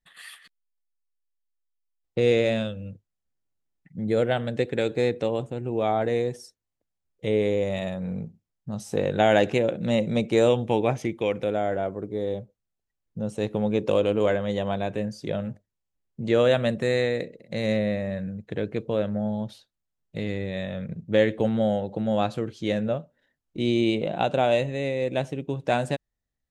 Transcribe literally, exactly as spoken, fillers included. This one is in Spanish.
Em, yo realmente creo que de todos estos lugares, em, no sé, la verdad que me, me quedo un poco así corto, la verdad, porque no sé, es como que todos los lugares me llaman la atención. Yo obviamente eh, creo que podemos eh, ver cómo, cómo va surgiendo y a través de las circunstancias